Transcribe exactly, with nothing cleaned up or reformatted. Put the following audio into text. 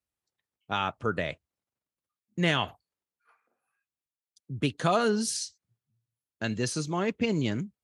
uh, per day. Now, because, and this is my opinion,